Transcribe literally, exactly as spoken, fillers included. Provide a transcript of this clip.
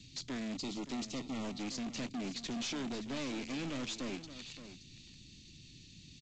experiences with these technologies and techniques to ensure that they and our state